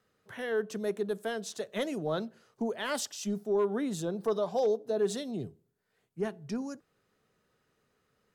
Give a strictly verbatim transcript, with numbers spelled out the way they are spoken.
prepared to make a defense to anyone who asks you for a reason for the hope that is in you. Yet do it